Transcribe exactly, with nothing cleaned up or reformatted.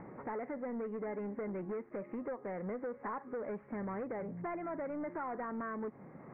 سلف زندگی داریم، زندگی سفید و قرمز و سبز و اجتماعی داریم، ولی ما داریم مثل آدم معمول